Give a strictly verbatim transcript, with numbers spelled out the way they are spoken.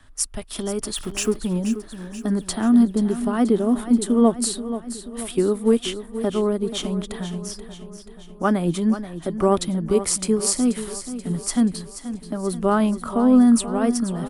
Speculators were trooping in, and the town had been divided off into lots, a few of which had already changed hands. One agent had brought in a big steel safe and a tent, and was buying coal lands right and left.